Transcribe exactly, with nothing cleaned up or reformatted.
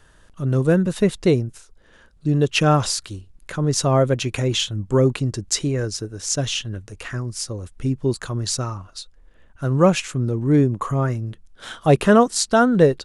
On November fifteenth, Lunacharsky, Commissar of Education, broke into tears at the session of the Council of People's Commissars and rushed from the room crying, "I cannot stand it!